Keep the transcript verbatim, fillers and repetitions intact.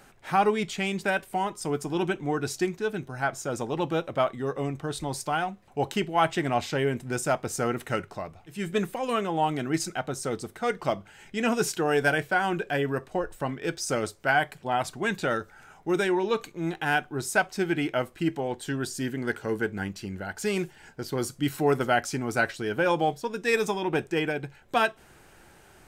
How do we change that font so it's a little bit more distinctive and perhaps says a little bit about your own personal style? Well, keep watching and I'll show you into this episode of Code Club. If you've been following along in recent episodes of Code Club, you know the story that I found a report from Ipsos back last winter where they were looking at receptivity of people to receiving the COVID nineteen vaccine. This was before the vaccine was actually available, so the data's a little bit dated, but